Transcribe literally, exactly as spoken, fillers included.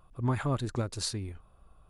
but my heart is glad to see you.